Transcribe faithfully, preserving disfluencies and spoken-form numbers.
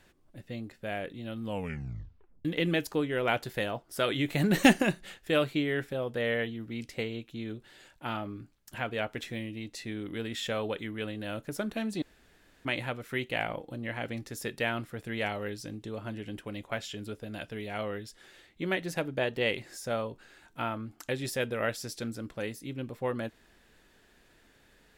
I think that, you know, in, in med school, you're allowed to fail. So you can fail here, fail there, you retake, you um, have the opportunity to really show what you really know. Because sometimes you might have a freak out when you're having to sit down for three hours and do one hundred twenty questions within that three hours. You might just have a bad day. So um, as you said, there are systems in place even before med